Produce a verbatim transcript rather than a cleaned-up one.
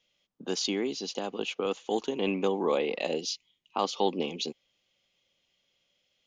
The series established both Fulton and Milroy as household names in the area.